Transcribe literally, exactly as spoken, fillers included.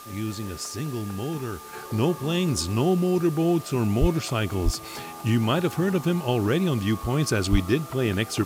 using a single motor. No planes, no motorboats or motorcycles. You might have heard of him already on Viewpoints, as we did play an excerpt